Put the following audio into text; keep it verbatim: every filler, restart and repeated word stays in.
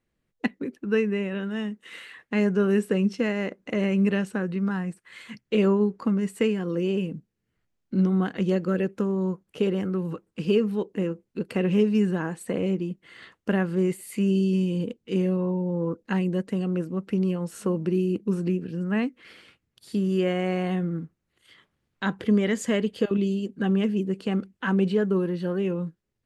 É muito doideira, né. Ai, adolescente é é engraçado demais. Eu comecei a ler numa e agora eu tô querendo vo revo eu eu quero revisar a série pra ver se eu ainda tenho a mesma opinião sobre os livros, né, que é a primeira série que eu li na minha vida, que é A Mediadora, já leu?